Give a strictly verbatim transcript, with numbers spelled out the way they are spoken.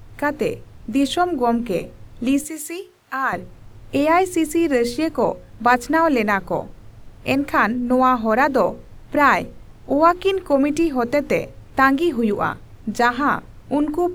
ᱠᱟᱛᱮ ᱫᱤᱥᱚᱢ ᱜᱚᱢᱠᱮ, ᱞᱤᱥᱤᱥᱤ ᱟᱨ ᱮ ᱟᱭ ᱥᱤ ᱥᱤ ᱨᱟᱹᱥᱤᱭᱟᱹ ᱠᱚ ᱵᱟᱪᱷᱱᱟᱣ ᱞᱮᱱᱟ ᱠᱚ᱾ ᱮᱱᱠᱷᱟᱱ ᱱᱚᱣᱟ ᱦᱚᱨᱟ ᱫᱚ ᱯᱨᱟᱭ ᱳᱣᱟᱠᱤᱱ ᱠᱚᱢᱤᱴᱤ ᱦᱚᱛᱮᱛᱮ ᱛᱟᱸᱜᱤ ᱦᱩᱭᱩᱜᱼᱟ, ᱡᱟᱦᱟᱸ ᱩᱱᱠᱩ